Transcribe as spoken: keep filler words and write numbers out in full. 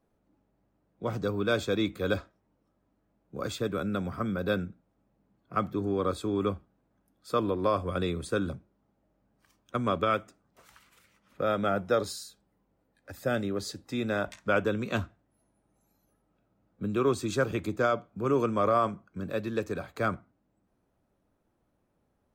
وحده لا شريك له، وأشهد أن محمدا عبده ورسوله صلى الله عليه وسلم. أما بعد، فمع الدرس الثاني والستين بعد المئة من دروس شرح كتاب بلوغ المرام من أدلة الأحكام.